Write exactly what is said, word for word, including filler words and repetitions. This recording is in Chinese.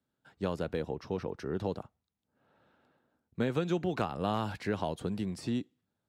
要在背后戳手指头的。美芬就不敢了，只好存定期。